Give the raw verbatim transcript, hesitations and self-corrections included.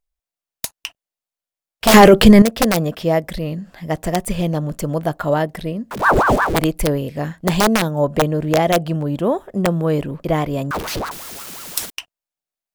Kĩharo kĩnene kĩna nyeki ya green, gatagatĩ hena mũtĩ mũthaka wa green ũrĩte wega, na hena ng'ombe noru ya rangi mũirũ na mwerũ ĩrarĩa nyeki.